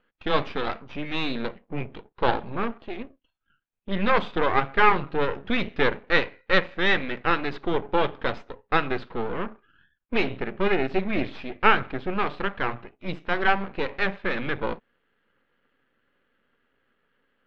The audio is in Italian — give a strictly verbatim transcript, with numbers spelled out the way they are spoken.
chiocciola gmail punto com. Sì. Il nostro account Twitter è fm underscore podcast underscore, mentre potete seguirci anche sul nostro account Instagram che è fm podcast.